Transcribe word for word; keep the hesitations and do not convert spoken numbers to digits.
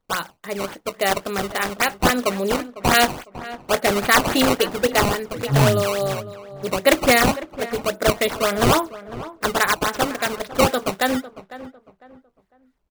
hanya sekedar teman seangkatan, komunitas, organisasi kayak gitu kan. Tapi kalau udah kerja bersifat profesional antara atasan rekan kerja atau bahkan